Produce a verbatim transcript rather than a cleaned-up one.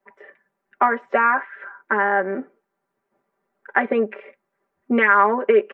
our staff. Um, I think now it